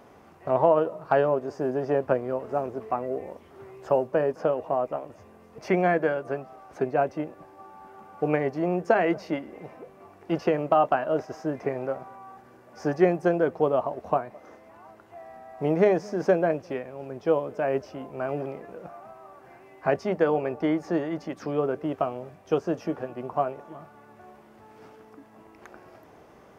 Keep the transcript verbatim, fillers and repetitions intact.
然后还有就是这些朋友这样子帮我筹备策划这样子。亲爱的陈陈嘉静，我们已经在一起一千八百二十四天了，时间真的过得好快。明天是圣诞节，我们就在一起满五年了。还记得我们第一次一起出游的地方就是去垦丁跨年吗？